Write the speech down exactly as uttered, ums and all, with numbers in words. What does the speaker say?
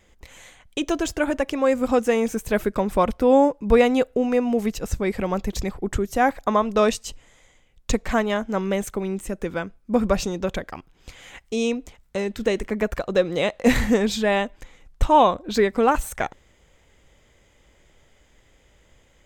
I to też trochę takie moje wychodzenie ze strefy komfortu, bo ja nie umiem mówić o swoich romantycznych uczuciach, a mam dość czekania na męską inicjatywę, bo chyba się nie doczekam. I y, tutaj taka gadka ode mnie, że to, że jako laska